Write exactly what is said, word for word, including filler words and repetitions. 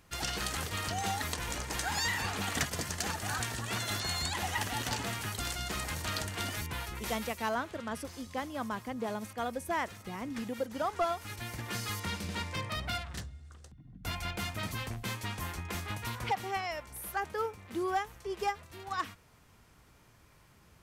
Ikan cakalang termasuk ikan yang makan dalam skala besar dan hidup bergerombol. Hep hep, satu, dua, tiga, wah!